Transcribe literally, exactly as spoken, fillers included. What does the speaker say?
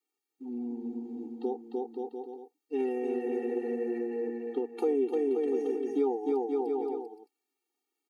うーんと、と、と、と、えーと、トイレ、トイレ、よう、よう、よう、